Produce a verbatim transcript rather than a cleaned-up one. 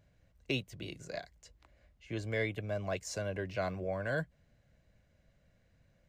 Eight to be exact. She was married to men like Senator John Warner,